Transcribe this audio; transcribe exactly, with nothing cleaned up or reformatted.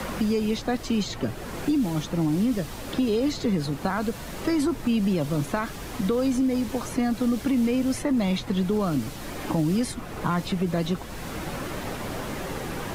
e estatística, e mostram ainda que este resultado fez o P I B avançar dois vírgula cinco por cento no primeiro semestre do ano. Com isso, a atividade